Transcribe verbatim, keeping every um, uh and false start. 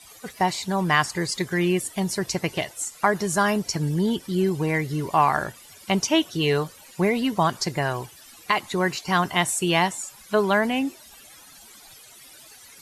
Professional master's degrees and certificates are designed to meet you where you are and take you where you want to go. At Georgetown S C S, the learning